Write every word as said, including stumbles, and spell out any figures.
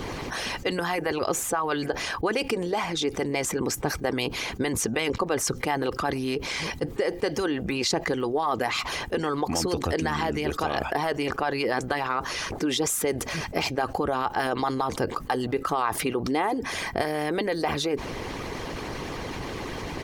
إنه هيدا القصة وال... ولكن لهجة الناس المستخدمة من بين قبل سكان القرية تدل بشكل واضح إنه المقصود أن هذه الق... هذه القرية الضيعة تجسد إحدى قرى مناطق البقاع في لبنان من اللهجات.